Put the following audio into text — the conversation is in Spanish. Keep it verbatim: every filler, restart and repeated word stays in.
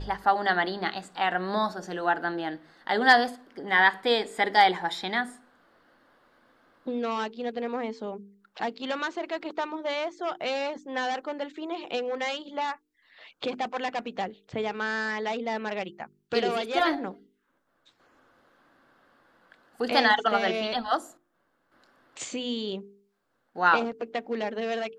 la fauna marina. Es hermoso ese lugar también. ¿Alguna vez nadaste cerca de las ballenas? No, aquí no tenemos eso. Aquí lo más cerca que estamos de eso es nadar con delfines en una isla que está por la capital. Se llama la isla de Margarita. Pero ballenas no. ¿Fuiste este... a nadar con los delfines vos? Sí. Wow. Es espectacular, de verdad.